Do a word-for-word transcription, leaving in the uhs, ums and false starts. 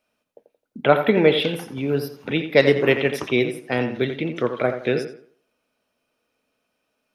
Drafting machines use pre-calibrated scales and built-in protractors.